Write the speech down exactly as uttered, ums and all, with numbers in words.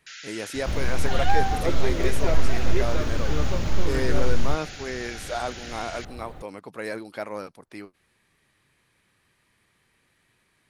Eh, y así ya puedes asegurar que después del regreso consigues mercado de dinero. Eh, lo demás, pues algún, algún auto, me compraría algún carro deportivo.